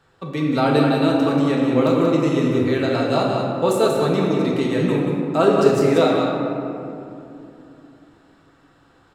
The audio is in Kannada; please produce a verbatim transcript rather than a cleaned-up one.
ಬಿನ್ ಲಾಡೆನ್ನನ ಧ್ವನಿಯನ್ನು ಒಳಗೊಂಡಿದೆ ಎಂದು ಹೇಳಲಾದ ಹೊಸ ಧ್ವನಿ ಮುದ್ರಿಕೆಯನ್ನು ಅಲ್ ಜಜೀರಾ